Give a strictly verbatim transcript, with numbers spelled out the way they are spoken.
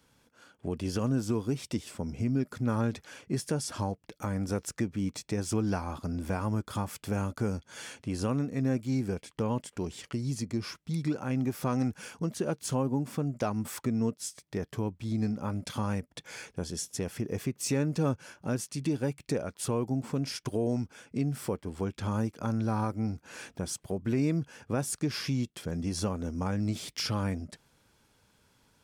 Wo die Sonne so richtig vom Himmel knallt, ist das Haupteinsatzgebiet der solaren Wärmekraftwerke. Die Sonnenenergie wird dort durch riesige Spiegel eingefangen und zur Erzeugung von Dampf genutzt, der Turbinen antreibt. Das ist sehr viel effizienter als die direkte Erzeugung von Strom in Photovoltaikanlagen. Das Problem: Was geschieht, wenn die Sonne mal nicht scheint?